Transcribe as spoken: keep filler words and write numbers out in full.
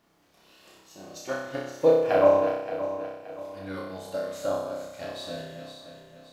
So start hit the foot pedal, that pedal, that pedal, and it will start itself as the cat said, yes.